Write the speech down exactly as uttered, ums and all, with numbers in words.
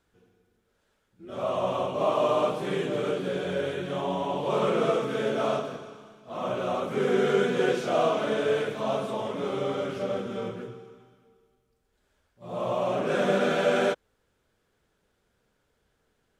La patrie ne daignant relever la tête, à la vue des chars écrasant le jeune bleu. Allez.